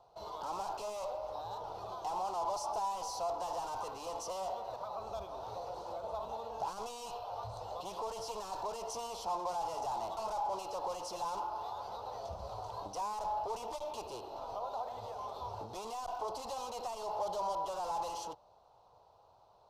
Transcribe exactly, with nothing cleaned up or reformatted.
আমাকে এমন অবস্থায় শ্রদ্ধা জানাতে দিয়েছে, আমি কি করেছি না করেছি সঙ্গরাজে জানে। আমরা প্রণীত করেছিলাম যার পরিপ্রেক্ষিতে বিনা প্রতিদ্বন্দ্বিতায় ও পদমর্যাদা লাভের সুযোগ